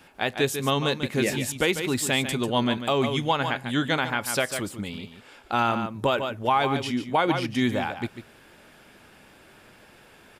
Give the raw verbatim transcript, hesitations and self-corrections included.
at this, at this moment, moment because yeah. he's, he's basically saying to the woman, "Oh, you want to, ha- you're going to have sex with me, um, but, but why would you? Why would you do that?"